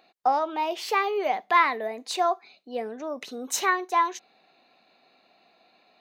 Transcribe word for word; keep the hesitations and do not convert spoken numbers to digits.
峨眉山月半轮秋，引入平羌江水。